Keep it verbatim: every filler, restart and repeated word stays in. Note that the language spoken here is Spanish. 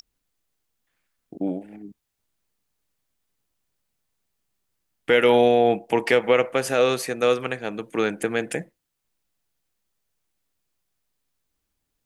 Uh, pero, ¿por qué habrá pasado si andabas manejando prudentemente?